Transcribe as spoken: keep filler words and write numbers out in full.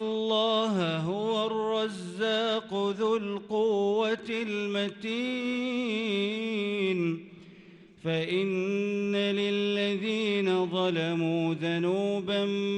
الله هو الرزاق ذو القوة المتين فإن للذين ظلموا ذنوبا